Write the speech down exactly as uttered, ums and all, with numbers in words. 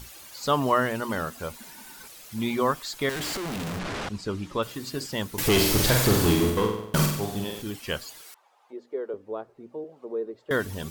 somewhere in America. New York scares Salim, and so he clutches his sample case protectively with both hands, holding it to his chest. He is scared of black people the way they stare at him,